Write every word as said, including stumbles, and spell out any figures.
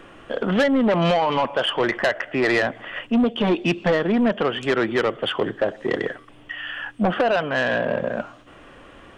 δεν είναι μόνο τα σχολικά κτίρια, είναι και η περίμετρος γύρω-γύρω από τα σχολικά κτίρια. Μου φέρανε